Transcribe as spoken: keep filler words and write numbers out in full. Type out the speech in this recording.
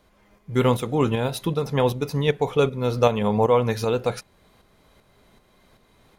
Biorąc ogólnie, student miał zbyt niepochlebne zdanie o moralnych zaletach